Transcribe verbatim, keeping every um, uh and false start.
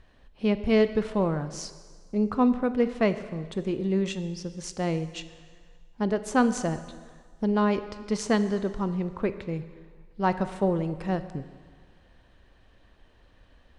He appeared before us, incomparably faithful to the illusions of the stage, and at sunset the night descended upon him quickly, like a falling curtain.